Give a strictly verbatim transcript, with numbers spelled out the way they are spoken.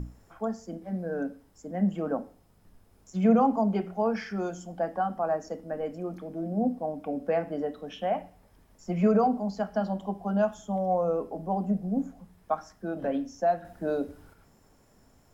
parfois c'est même, euh, c'est même violent. C'est violent quand des proches euh, sont atteints par la, cette maladie autour de nous, quand on perd des êtres chers. C'est violent quand certains entrepreneurs sont euh, au bord du gouffre parce que bah, ils savent que